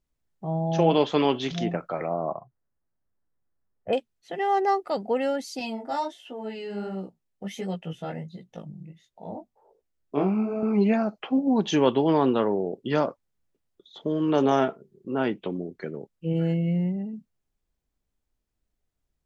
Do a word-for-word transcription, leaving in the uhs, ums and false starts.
あちょうどその時期だから、あ。え、それはなんかご両親がそういうお仕事されてたんですか？うーん、いや、当時はどうなんだろう。いや、そんなな、ないと思うけど。ええ。